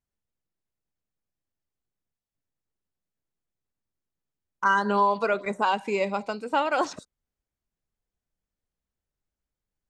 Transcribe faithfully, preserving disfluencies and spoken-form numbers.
Ah, no, pero que esa sí es bastante sabrosa.